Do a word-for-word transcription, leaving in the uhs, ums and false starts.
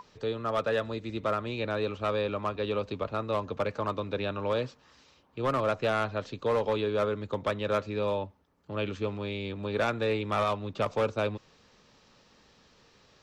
Estoy en una batalla muy difícil para mí, que nadie lo sabe lo mal que yo lo estoy pasando, aunque parezca una tontería, no lo es. Y bueno, gracias al psicólogo y hoy a ver mis compañeros ha sido una ilusión muy, muy grande y me ha dado mucha fuerza y